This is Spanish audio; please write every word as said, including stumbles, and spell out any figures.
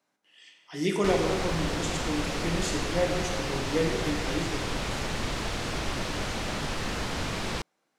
Allí colaboró con numerosas publicaciones en diarios como el diario El País de Madrid.